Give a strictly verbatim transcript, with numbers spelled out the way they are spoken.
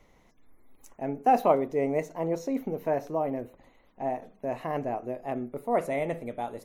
Um, that's why we're doing this, and you'll see from the first line of uh, the handout that um, before I say anything about this